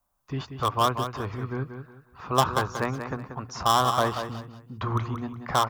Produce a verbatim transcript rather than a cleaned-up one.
dicht bewaldete Hügel, flache Senken und zahlreichen Dolinen, Kargen.